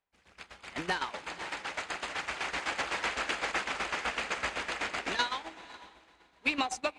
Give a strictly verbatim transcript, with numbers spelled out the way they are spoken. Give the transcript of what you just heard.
And now, now we must look